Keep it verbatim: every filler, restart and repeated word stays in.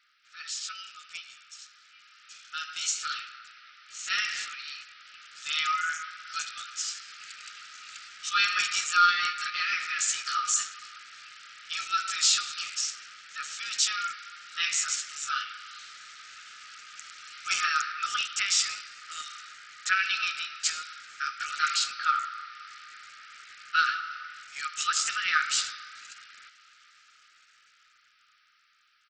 Positive reaction.